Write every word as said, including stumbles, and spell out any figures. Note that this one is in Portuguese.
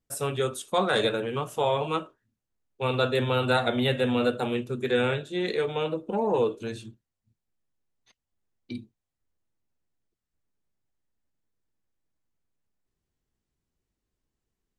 São de outros colegas. Da mesma forma, quando a demanda, a minha demanda está muito grande, eu mando para outros. E-